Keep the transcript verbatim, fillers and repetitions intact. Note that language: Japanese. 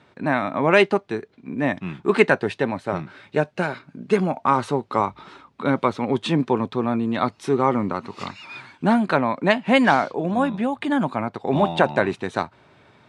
な笑い取ってね、うん、受けたとしてもさ、うん、やったでもああそうかやっぱそのおちんぽの隣に圧痛があるんだとかなんかのね変な重い病気なのかなとか思っちゃったりしてさ、